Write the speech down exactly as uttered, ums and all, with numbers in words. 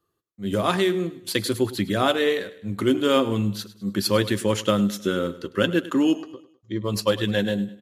Joachim, sechsundfünfzig Jahre, ein Gründer und bis heute Vorstand der, der Branded Group, wie wir uns heute nennen.